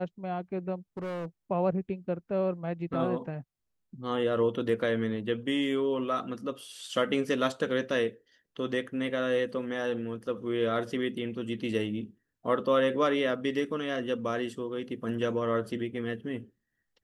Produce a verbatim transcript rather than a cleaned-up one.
Last में आके एकदम पूरा पावर हिटिंग करता है और मैच जिता हाँ देता है। हाँ यार, वो तो देखा है मैंने। जब भी वो ला, मतलब स्टार्टिंग से लास्ट तक रहता है तो देखने का है, तो मैं मतलब ये आरसीबी टीम तो जीती जाएगी। और तो और एक बार ये आप भी देखो ना यार, जब बारिश हो गई थी पंजाब और आरसीबी के मैच में,